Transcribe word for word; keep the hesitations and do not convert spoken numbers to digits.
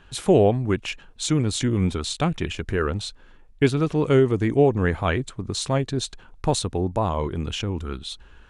His form, which soon assumed a stoutish appearance, is a little over the ordinary height with the slightest possible bow in the shoulders.